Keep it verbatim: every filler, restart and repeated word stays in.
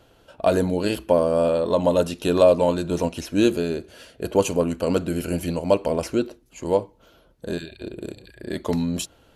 aller mourir par euh, la maladie qu'elle a dans les deux ans qui suivent et, et toi tu vas lui permettre de vivre une vie normale par la suite, tu vois. Et, et- et comme